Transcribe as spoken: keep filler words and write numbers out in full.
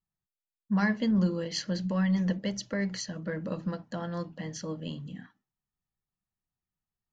Marvin Lewis was born in the Pittsburgh suburb of McDonald, Pennsylvania.